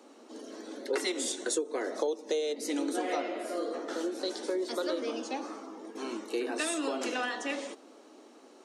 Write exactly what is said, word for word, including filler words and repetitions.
Kasi sukar. Coated. Sinong sukar? Ano sa experience ba? Aslo din siya? Hmm. Okay. Aslo. Kailangan na, sir?